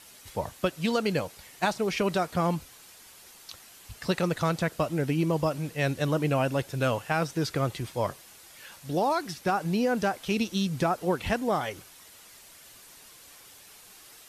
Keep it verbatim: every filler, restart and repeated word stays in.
far. But you let me know. ask noah show dot com. Click on the contact button or the email button and, and let me know. I'd like to know. Has this gone too far? blogs dot neon dot k d e dot org. Headline.